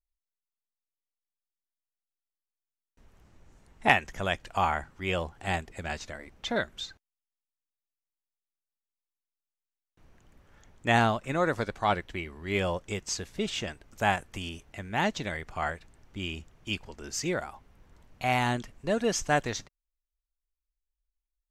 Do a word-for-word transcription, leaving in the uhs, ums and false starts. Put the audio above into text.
and collect our real and imaginary terms. Now, in order for the product to be real, it's sufficient that the imaginary part be equal to zero. And notice that there's